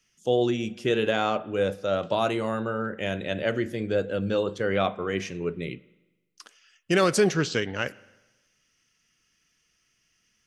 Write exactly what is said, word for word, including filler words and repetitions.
fully kitted out with uh, body armor and, and everything that a military operation would need. You know, it's interesting. I,